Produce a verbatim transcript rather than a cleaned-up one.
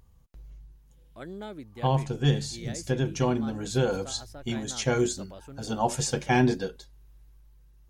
After this, instead of joining the reserves, he was chosen as an officer candidate.